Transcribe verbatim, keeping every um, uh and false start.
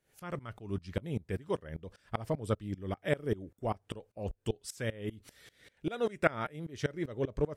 farmacologicamente, ricorrendo alla famosa pillola R U quattro otto sei. La novità invece arriva con l'approvazione